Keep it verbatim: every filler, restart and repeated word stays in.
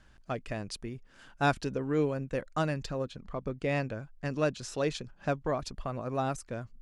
I can't be, after the ruin their unintelligent propaganda and legislation have brought upon Alaska.